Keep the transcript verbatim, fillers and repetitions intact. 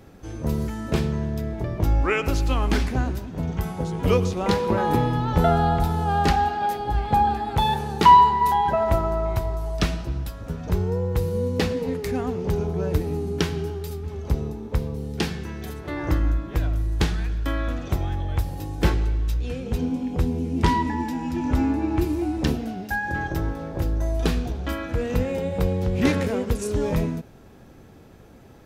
Ready storm to come, it looks like rain. Here comes the rain. Yeah. Here comes the rain.